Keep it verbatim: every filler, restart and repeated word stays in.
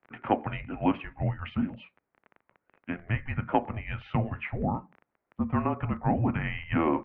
the company unless you grow your sales. And maybe the company is so mature that they're not going to grow at a uh,